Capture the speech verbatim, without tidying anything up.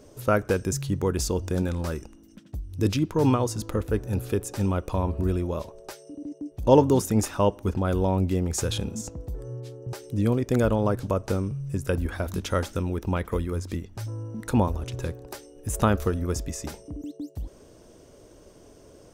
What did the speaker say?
The fact that this keyboard is so thin and light. The G Pro mouse is perfect and fits in my palm really well. All of those things help with my long gaming sessions. The only thing I don't like about them is that you have to charge them with micro U S B. Come on Logitech, it's time for U S B C.